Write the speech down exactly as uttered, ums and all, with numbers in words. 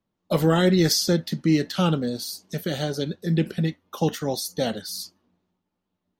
A variety is said to be autonomous if it has an independent cultural status.